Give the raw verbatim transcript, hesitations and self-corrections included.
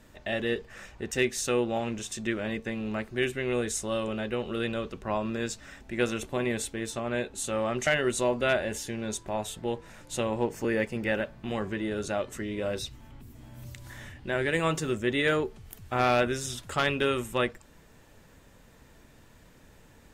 edit. It takes so long just to do anything. My computer's being really slow, and I don't really know what the problem is because there's plenty of space on it. So I'm trying to resolve that as soon as possible, so hopefully I can get more videos out for you guys. Now, getting on to the video, uh, this is kind of like